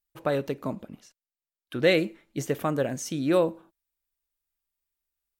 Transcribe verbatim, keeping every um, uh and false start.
of biotech companies. Today, is the founder and C E O